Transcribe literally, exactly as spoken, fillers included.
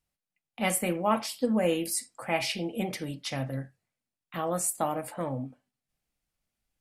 As they watched the waves crashing into each other, Alice thought of home.